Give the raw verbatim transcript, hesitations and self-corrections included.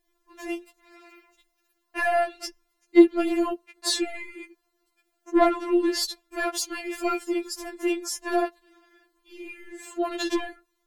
And in my own to write a little list, perhaps maybe five things, ten things that you've wanted to do.